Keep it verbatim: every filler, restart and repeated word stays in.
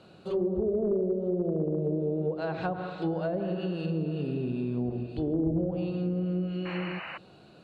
أحق أن يرضوه إن